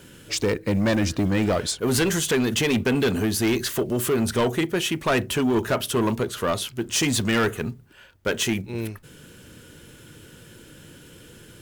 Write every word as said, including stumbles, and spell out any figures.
that and manage them egos. It was interesting that Jenny Bindon, who's the ex-Football Ferns goalkeeper, she played two World Cups, two Olympics for us, but she's American, but she... Mm.